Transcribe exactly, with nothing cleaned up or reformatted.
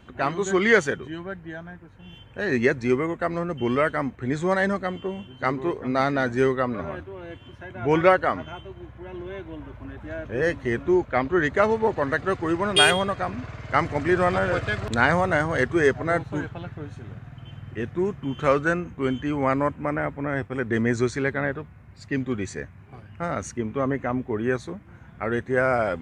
কামটো চলি আছে তো জিঅ' বেগ দিয়া নাই কৈছে এই ইয়াত জিঅ' বেগৰ কাম নহয় বোল্ডাৰ কাম ফিনিশ হোৱা নাই নহয় কামটো কামটো না না জিঅ' কাম নহয় বোল্ডাৰ কাম পুৰা লয়ে গ'ল দেখোন এতিয়া এই সেইটো কামটো ৰিকাভ হ'ব কন্ট্ৰাক্টৰ কৰিব না নাই হোৱা কাম কাম কমপ্লিট হোৱা নাই নাই হোৱা নাই হোৱা এইটো আপোনাৰ এফালে কৰিছিল এইটো টু থাউজেণ্ড টুৱেণ্টি ওৱানত মানে আপোনাৰ এফালে ডেমেজ হৈছিলে কাৰণে এইটো স্কিমটো দিছে হা স্কিমটো আমি কাম কৰি আছোঁ আৰু এতিয়া